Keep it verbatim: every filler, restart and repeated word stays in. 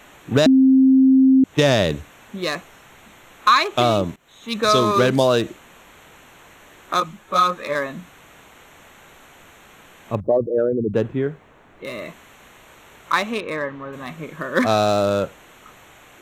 Red dead. Yes. I think um, she goes so Red Molly above Aaron. Above Aaron in the dead tier? Yeah. I hate Aaron more than I hate her. Uh